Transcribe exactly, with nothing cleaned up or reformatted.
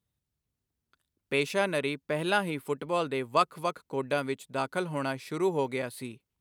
ਪੇਸ਼ਾਨਰੀ ਪਹਿਲਾਂ ਹੀ ਫੁੱਟਬਾਲ ਦੇ ਵੱਖ ਵੱਖ ਕੋਡਾਂ ਵਿੱਚ ਦਾਖਲ ਹੋਣਾ ਸ਼ੁਰੂ ਹੋ ਗਿਆ ਸੀ।